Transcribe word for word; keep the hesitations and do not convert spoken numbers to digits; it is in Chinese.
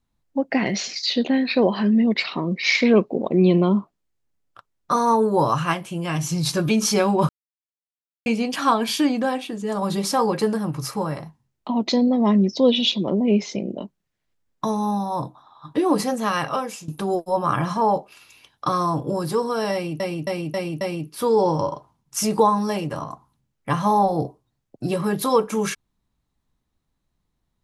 我感兴趣，但是我还没有尝试过。你呢？嗯，我还挺感兴趣的，并且我已经尝试一段时间了，我觉得效果真的很不错诶。哦，真的吗？你做的是什么类型的？哦，因为我现在才二十多嘛，然后，嗯，我就会被被被被做激光类的，然后也会做注射。